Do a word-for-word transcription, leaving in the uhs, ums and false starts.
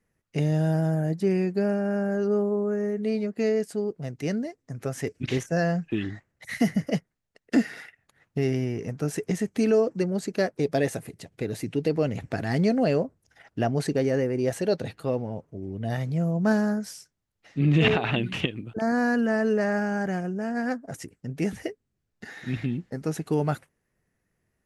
Ha llegado el niño Jesús, ¿me entiendes? Entonces, esa, Sí. eh, entonces, ese estilo de música eh, para esa fecha. Pero si tú te pones para Año Nuevo, la música ya debería ser otra. Es como un año más. eh, Ya entiendo. la, la, la, la, la, así, ¿entiendes? Ujú. Entonces, como más.